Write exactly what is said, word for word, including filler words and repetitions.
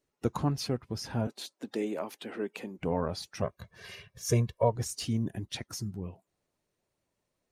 The concert was held the day after Hurricane Dora struck Saint Augustine and Jacksonville.